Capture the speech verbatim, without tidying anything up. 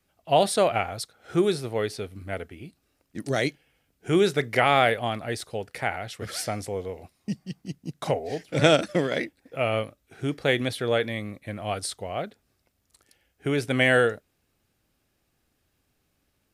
Also ask, who is the voice of Metabee? Right. Who is the guy on Ice Cold Cash, which sounds a little cold. Right. Uh, right. Uh, who played Mister Lightning in Odd Squad? Who is the mayor